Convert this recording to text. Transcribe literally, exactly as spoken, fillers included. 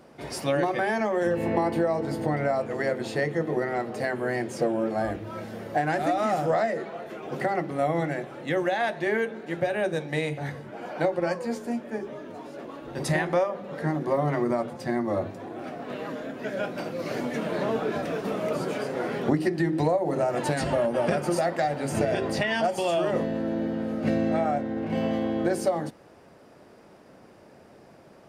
Slurping. My man over here from Montreal just pointed out that we have a shaker, but we don't have a tambourine, so we're lame. And I think ah. he's right. We're kind of blowing it. You're rad, dude. You're better than me. No, but I just think that... The tambo? We're kind of blowing it without the tambo. We can do blow without a tambo, though. That's what that guy just said. Tambo. That's true. Uh, this song's...